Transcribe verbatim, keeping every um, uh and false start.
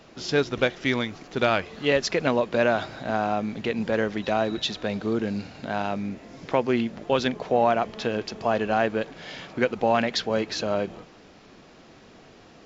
How's the back feeling today? Yeah, it's getting a lot better, um, getting better every day, which has been good, and um, probably wasn't quite up to, to play today, but we've got the bye next week, so